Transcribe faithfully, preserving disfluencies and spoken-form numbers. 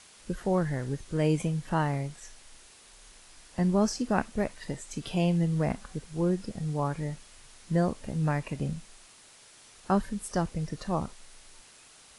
before her with blazing fires. And whilst he got breakfast he came and went with wood and water, milk and marketing, often stopping to talk.